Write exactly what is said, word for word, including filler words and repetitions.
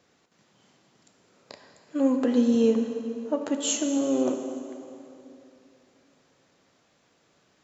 Ну блин, а почему?